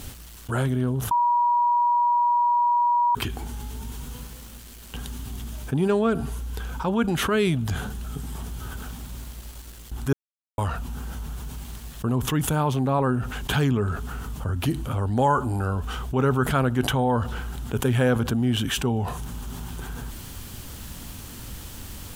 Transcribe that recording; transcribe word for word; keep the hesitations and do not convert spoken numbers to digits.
raggedy old kid. And you know what? I wouldn't trade this car for no three thousand dollars Taylor or, or Martin or whatever kind of guitar that they have at the music store.